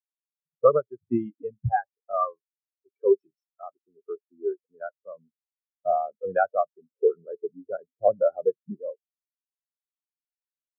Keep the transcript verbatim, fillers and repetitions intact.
Talk about just the impact of the coaches, obviously, in the first few years. I mean, that's from, uh, I mean, that's obviously important, right? But you guys talked about how they, you know,